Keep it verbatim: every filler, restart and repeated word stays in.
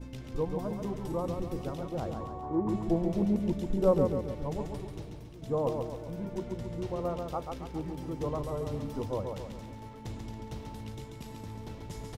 ব্রহ্মাণ্ড পুরাণ থেকে জানা যায় এই পঙ্গুনি পুষ্টিরমে সমস্ত জল তিরুপতি তিরুমালার সাতটি পবিত্র জলাশয়ে মিলিত হয়।